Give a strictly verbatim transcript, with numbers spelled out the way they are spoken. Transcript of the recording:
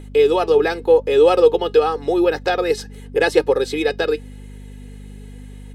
Eduardo Blanco. Eduardo, ¿cómo te va? Muy buenas tardes. Gracias por recibir a Tarde.